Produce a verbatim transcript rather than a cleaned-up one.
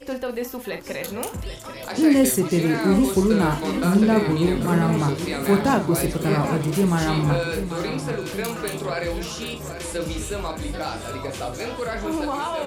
tău de suflet, cred, nu? Inesetere urufulu na Ndaguru Marama, Fotaku Seputara Odide Marama. Dorim să lucrăm pentru a reuși să visăm aplicat, adică să avem curajul să visăm.